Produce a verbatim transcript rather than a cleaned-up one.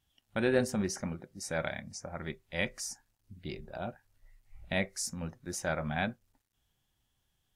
Och det är den som vi ska multiplicera in. Så har vi x blir där. X multiplicerar med